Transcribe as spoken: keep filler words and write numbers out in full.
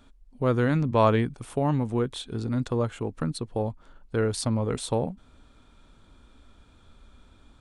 whether in the body, the form of which is an intellectual principle, there is some other soul?